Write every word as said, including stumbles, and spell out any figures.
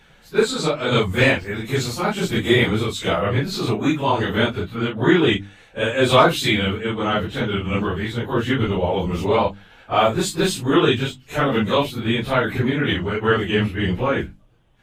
This is a, an event, because it's not just a game, is it, Scott? I mean, this is a week-long event that, that really, as I've seen it when I've attended a number of these, and of course you've been to all of them as well, uh, this, this really just kind of engulfs the entire community where the game's being played.